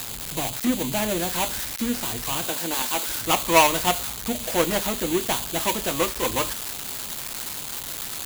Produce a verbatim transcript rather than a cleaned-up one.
บอกชื่อผมได้เลยนะครับชื่อสายฟ้าจันทนาครับรับรองนะครับทุกคนเนี่ยเขาจะรู้จักและเขาก็จะลดส่วนลด